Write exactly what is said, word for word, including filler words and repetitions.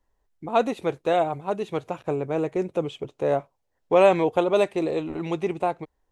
محدش مرتاح، محدش مرتاح، خلي بالك انت مش مرتاح، ولا وخلي بالك ال- ال- المدير بتاعك.